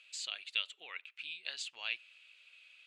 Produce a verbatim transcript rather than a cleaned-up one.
psych dot org. P S Y